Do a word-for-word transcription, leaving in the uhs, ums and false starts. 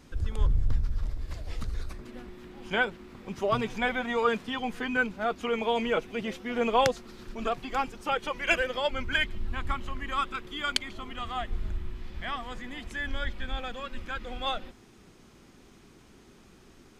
Timo. Schnell. Und vor allem schnell wieder die Orientierung finden, ja, zu dem Raum hier. Sprich, ich spiele den raus und habe die ganze Zeit schon wieder den Raum im Blick. Er kann schon wieder attackieren, gehe schon wieder rein. Ja, was ich nicht sehen möchte in aller Deutlichkeit nochmal.